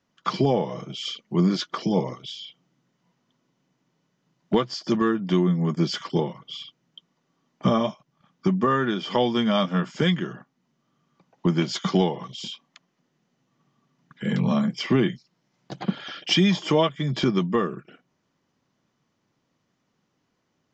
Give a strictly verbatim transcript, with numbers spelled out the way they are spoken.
claws, with his claws. What's the bird doing with his claws? Well, the bird is holding on her finger with its claws. Okay, line three. She's talking to the bird.